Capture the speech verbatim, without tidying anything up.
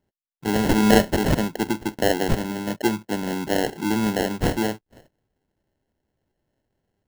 لأن لأن تريد لأن